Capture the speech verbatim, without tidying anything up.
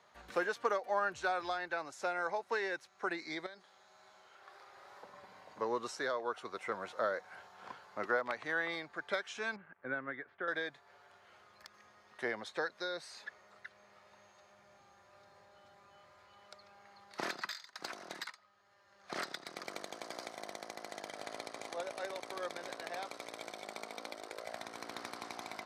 So I just put an orange dotted line down the center. Hopefully it's pretty even, but we'll just see how it works with the trimmers. All right, I'm gonna grab my hearing protection and then I'm gonna get started. Okay, I'm gonna start this. Let it idle for a minute and a half.